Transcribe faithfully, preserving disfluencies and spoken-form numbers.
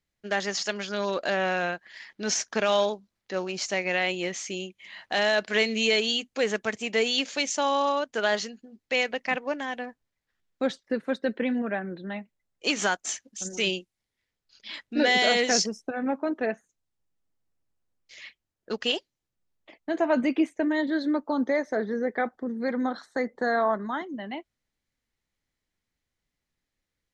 às vezes estamos no, uh, no scroll pelo Instagram e assim, uh, aprendi aí, depois a partir daí foi só, toda a gente me pede a carbonara. Foste, foste aprimorando, não é? Exato, sim. Mas... Acho que isso também me acontece. O quê? Não, estava a dizer que isso também às vezes me acontece, às vezes acabo por ver uma receita online, não é?